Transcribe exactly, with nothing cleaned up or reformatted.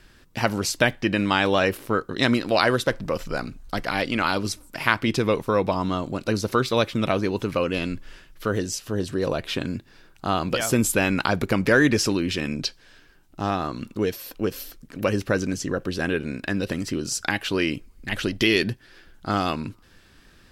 have respected in my life for, I mean, well, I respected both of them. Like I, you know, I was happy to vote for Obama when it was the first election that I was able to vote in for his, for his reelection. Um, but yeah. since then I've become very disillusioned, um, with, with what his presidency represented and, and the things he was actually, actually did. Um,